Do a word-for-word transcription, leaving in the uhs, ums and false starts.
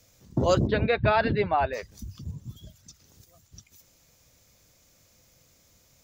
और चंगे कार्य दी मालिक।